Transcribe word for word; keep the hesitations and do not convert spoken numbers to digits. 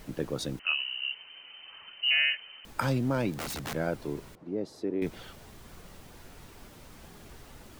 tante cose in... Hai mai desiderato di essere